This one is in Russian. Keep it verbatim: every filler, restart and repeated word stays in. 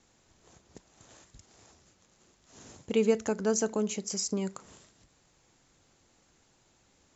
привет когда закончится снег